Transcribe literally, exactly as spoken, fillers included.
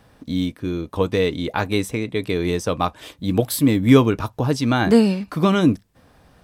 이 그 거대 이 악의 세력에 의해서 막 이 목숨의 위협을 받고 하지만 네. 그거는